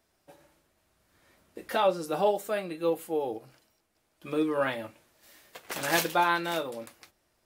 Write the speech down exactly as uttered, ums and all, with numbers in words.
that causes the whole thing to go forward, to move around. And I had to buy another one.